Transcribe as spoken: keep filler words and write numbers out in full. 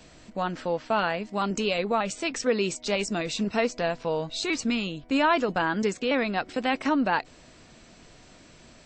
one four five one D A Y six released Jay's motion poster for Shoot Me. The Idol band is gearing up for their comeback.